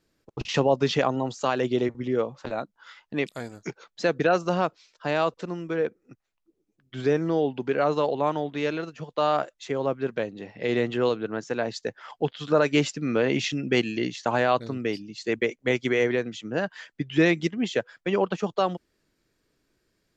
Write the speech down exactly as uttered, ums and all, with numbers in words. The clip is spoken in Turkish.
o çabaladığı şey anlamsız hale gelebiliyor falan. Hani Aynen. mesela biraz daha hayatının böyle düzenli olduğu, biraz daha olağan olduğu yerlerde çok daha şey olabilir bence. Eğlenceli olabilir. Mesela işte otuzlara geçtim böyle, işin belli, işte hayatın Evet. belli, işte be- belki bir evlenmişim mesela. Bir düzene girmiş ya. Bence orada çok daha